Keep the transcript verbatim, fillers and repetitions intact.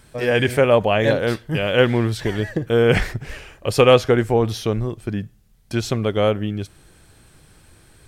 Ja, det falder og brækker. Alt. Alt, ja, alt muligt forskelligt. øh, og så er det også godt i forhold til sundhed, fordi det, som der gør, at vi egentlig